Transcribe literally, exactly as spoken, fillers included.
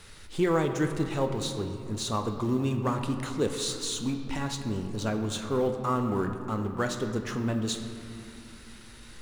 Here I drifted helplessly and saw the gloomy rocky cliffs sweep past me as I was hurled onward on the breast of the tremendous